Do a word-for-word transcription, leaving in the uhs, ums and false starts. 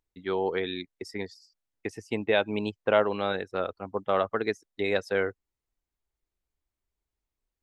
yo el que se, que se siente a administrar una de esas transportadoras para que se- llegue a ser